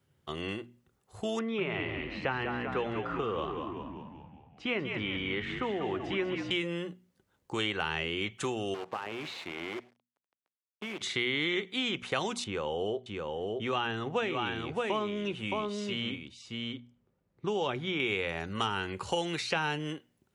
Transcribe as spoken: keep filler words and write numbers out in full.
忽念山中客，见底数惊心，归来煮白石。欲持一瓢酒，酒远未风雨息。落叶满空山，